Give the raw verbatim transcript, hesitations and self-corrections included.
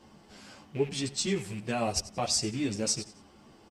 O objetivo das parcerias, dessas